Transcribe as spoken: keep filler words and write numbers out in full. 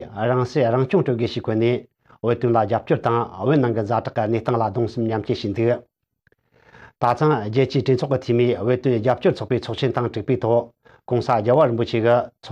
Arangsi arang chung to geshi kwani wetun la jap churtang awen nang za ta ni tang la dong sim nyam che shin de ta chang je chi tin chok ti mi wetun jap chur chok pe chok chen tang tik pi to kong sa jawar mu chi ga